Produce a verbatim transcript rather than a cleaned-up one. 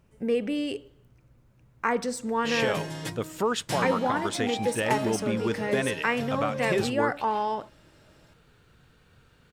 maybe I just want to show. The first part of our conversation today will be with Benedict I know about that his we work. Are all